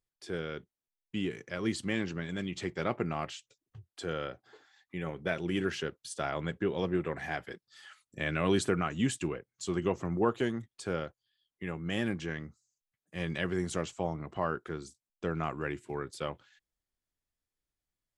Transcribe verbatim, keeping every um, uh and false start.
to be at least management, and then you take that up a notch to, you know, that leadership style, and they a lot of people don't have it, and or at least they're not used to it. So they go from working to, you know, managing, and everything starts falling apart because they're not ready for it. So